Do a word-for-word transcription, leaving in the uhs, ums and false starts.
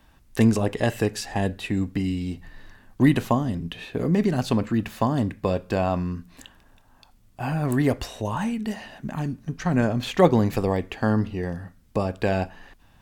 things like ethics had to be redefined, or maybe not so much redefined, but um, uh, reapplied. I'm, I'm trying to, I'm struggling for the right term here, but uh,